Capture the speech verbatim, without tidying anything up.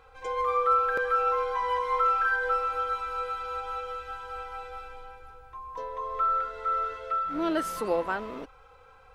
No ale słowa...